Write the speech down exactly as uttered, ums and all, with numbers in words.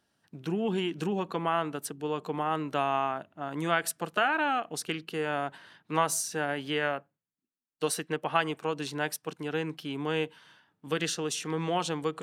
Другий, друга команда – це була команда New-експортера, оскільки в нас є досить непогані продажі на експортні ринки, і ми вирішили, що ми можемо використати